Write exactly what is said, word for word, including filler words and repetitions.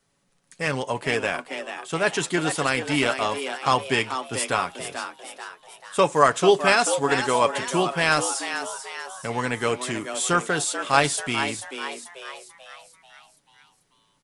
And we'll okay that. So that just gives us an idea of how big the stock is. So for our toolpaths, we're going to go up to toolpaths, and we're going to go to surface high speed.